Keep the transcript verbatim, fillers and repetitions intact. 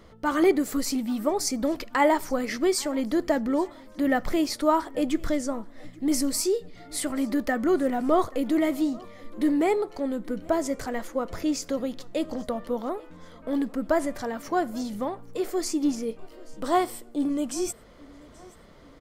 Parler de fossiles vivants, c'est donc à la fois jouer sur les deux tableaux de la préhistoire et du présent, mais aussi sur les deux tableaux de la mort et de la vie. De même qu'on ne peut pas être à la fois préhistorique et contemporain, on ne peut pas être à la fois vivant et fossilisé. Bref, il n'existe